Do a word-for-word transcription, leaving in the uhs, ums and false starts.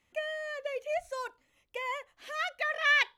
แกในที่สุดแกห้ากะรัต